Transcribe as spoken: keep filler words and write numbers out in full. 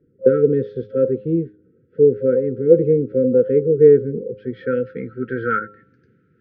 Daarom is de strategie voor vereenvoudiging van de regelgeving op zichzelf een goede zaak.